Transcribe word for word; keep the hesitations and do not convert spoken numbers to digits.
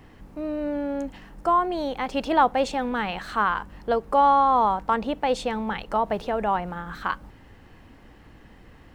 อืมก็มีอาทิตย์ที่เราไปเชียงใหม่ค่ะแล้วก็ตอนที่ไปเชียงใหม่ก็ไปเที่ยวดอยมาค่ะ